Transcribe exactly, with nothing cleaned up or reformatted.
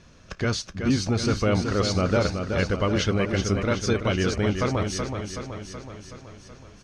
Подкаст «Бизнес эф эм Краснодар» — это повышенная концентрация полезной информации.